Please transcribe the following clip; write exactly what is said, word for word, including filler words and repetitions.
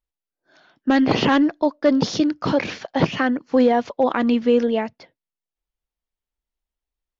Mae'n rhan o Gynllun Corff y Rhan Fwyaf o Anifeiliaid.